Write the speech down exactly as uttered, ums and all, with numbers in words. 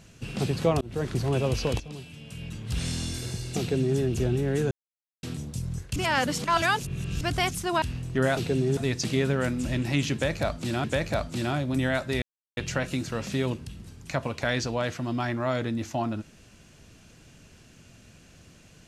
If he's gone on the drink, he's on that other side somewhere. Not giving me anything down here either. Yeah, just roll around, but that's the way. You're out there together and, and he's your backup, you know, backup, you know, when you're out there tracking through a field a couple of k's away from a main road and you find an